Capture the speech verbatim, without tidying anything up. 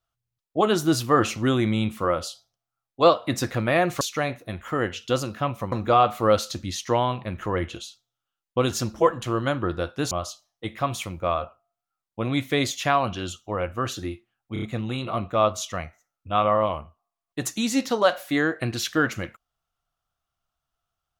What does this verse really mean for us? Well, it's a command for strength and courage doesn't come from God for us to be strong and courageous. But it's important to remember that this must, it comes from God. When we face challenges or adversity, we can lean on God's strength, not our own. It's easy to let fear and discouragement